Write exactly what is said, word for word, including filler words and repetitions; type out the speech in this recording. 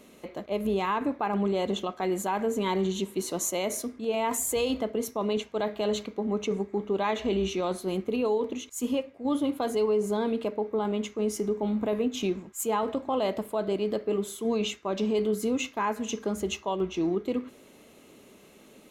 é viável para mulheres localizadas em áreas de difícil acesso e é aceita principalmente por aquelas que, por motivos culturais, religiosos, entre outros, se recusam em fazer o exame que é popularmente conhecido como preventivo. Se a autocoleta for aderida pelo SUS, pode reduzir os casos de câncer de colo de útero